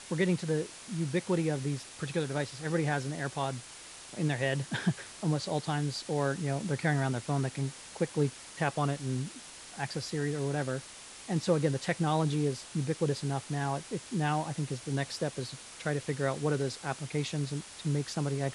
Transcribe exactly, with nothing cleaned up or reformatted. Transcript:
we're getting to the ubiquity of these particular devices. Everybody has an AirPod in their head almost all times, or, you know, they're carrying around their phone that can quickly tap on it and access Siri or whatever. And so again, the technology is ubiquitous enough now. It, it now I think is the next step is to try to figure out what are those applications and to make somebody actually